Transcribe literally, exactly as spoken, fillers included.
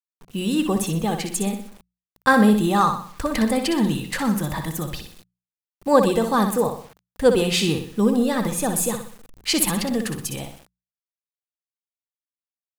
与异国情调之间，阿梅迪奥通常在这里创作他的作品。莫迪的画作，特别是卢尼亚的肖像，是墙上的主角。